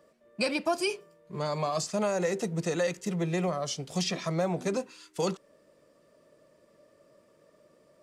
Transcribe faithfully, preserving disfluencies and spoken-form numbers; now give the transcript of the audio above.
جايب لي بوتي؟ ما ما اصل انا لقيتك بتقلقي كتير بالليل عشان تخشي الحمام وكده فقلت